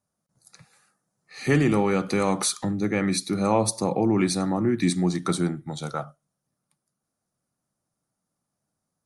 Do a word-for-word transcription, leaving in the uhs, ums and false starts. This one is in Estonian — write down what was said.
Heliloojate jaoks on tegemist ühe aasta olulisema nüüdismuusikasündmusega.